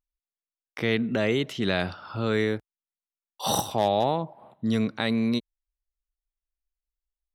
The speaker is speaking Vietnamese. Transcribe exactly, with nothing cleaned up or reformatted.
Cái đấy thì là hơi khó, nhưng anh nghĩ